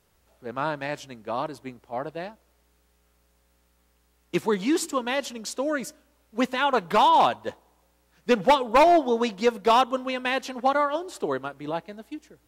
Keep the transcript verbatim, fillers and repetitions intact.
Am I imagining God as being part of that? If we're used to imagining stories without a God, then what role will we give God when we imagine what our own story might be like in the future?